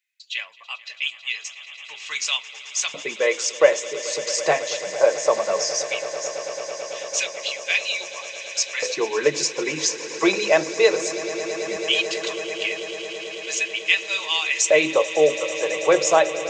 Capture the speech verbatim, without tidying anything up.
Jail for up to eight years. For, for example, something they expressed that substantially hurt someone else's feelings. So if you value your life, express your religious beliefs freely and fearlessly, you need to come again. Visit the F O R S A dot org website